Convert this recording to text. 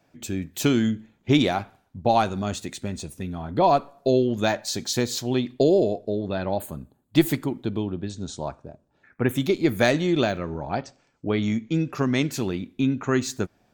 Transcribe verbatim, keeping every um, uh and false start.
to to here, buy the most expensive thing I got all that successfully or all that often. Difficult to build a business like that. But if you get your value ladder right, where you incrementally increase the